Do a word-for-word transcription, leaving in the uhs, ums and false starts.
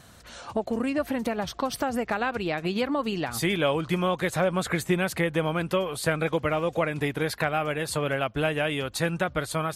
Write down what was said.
Ocurrido frente a las costas de Calabria. Guillermo Vila. Sí, lo último que sabemos, Cristina, es que de momento se han recuperado cuarenta y tres cadáveres sobre la playa y ochenta personas